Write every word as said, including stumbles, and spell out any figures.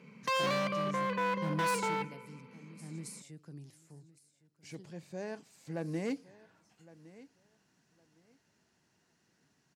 Un monsieur de la ville, un monsieur comme il faut. Je préfère flâner.